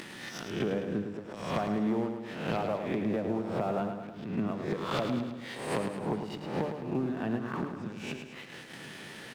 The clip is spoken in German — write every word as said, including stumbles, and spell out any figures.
Aktuell sind es zwei Millionen, gerade auch wegen der hohen Zahl an Flüchtlingen aus der Ukraine. Und ich wollte nun einen kurzen